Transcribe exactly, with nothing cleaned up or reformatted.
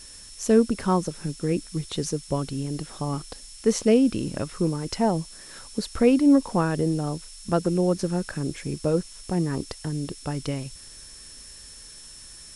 So because of her great riches of body and of heart, this lady, of whom I tell, was prayed and required in love by the lords of her country, both by night and by day.